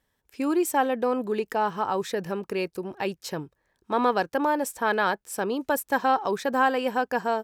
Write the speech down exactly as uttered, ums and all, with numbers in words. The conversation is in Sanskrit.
फ्यूरिसालडोन् गुलिकाः औषधं क्रेतुम् ऐच्छम्, मम वर्तमानस्थानात् समीपस्थः औषधालयः कः?